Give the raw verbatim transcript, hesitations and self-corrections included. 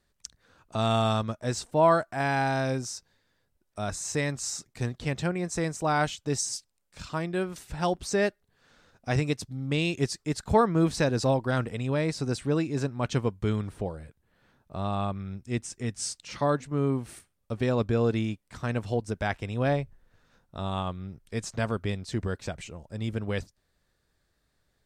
Um, as far as uh, Sans Cantonian Sandslash, this kind of helps it. I think its main its its core moveset is all ground anyway, so this really isn't much of a boon for it. Um, its its charge move availability kind of holds it back anyway. Um, it's never been super exceptional, and even with